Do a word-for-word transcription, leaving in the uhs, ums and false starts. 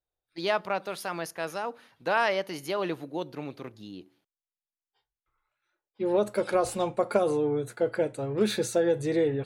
Я про то же самое сказал. Да, это сделали в угоду драматургии. И вот как раз нам показывают, как это, Высший совет деревьев